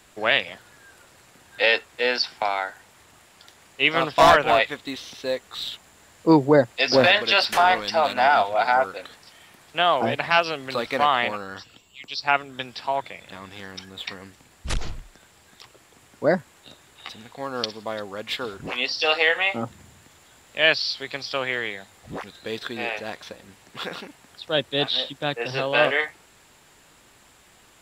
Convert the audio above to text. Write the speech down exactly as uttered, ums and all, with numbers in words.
Way. It is far. Even uh, farther. five point five six. Ooh, where? It's where? been but just it's fine till now. What happened? No, I, it hasn't been like fine. In a corner. You just haven't been talking. Down here in this room. Where? It's in the corner over by a red shirt. Can you still hear me? Oh. Yes, we can still hear you. It's basically okay. the exact same. That's right, bitch. You back the hell up. Is it better?